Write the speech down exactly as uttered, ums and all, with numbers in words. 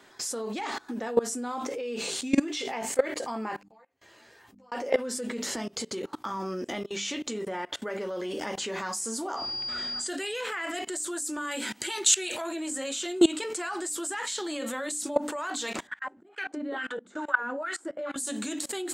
So yeah, that was not a huge effort on my part, but it was a good thing to do. Um, and you should do that regularly at your house as well. So there you have it. This was my pantry organization. You can tell this was actually a very small project. I think I did it under two hours. It was a good thing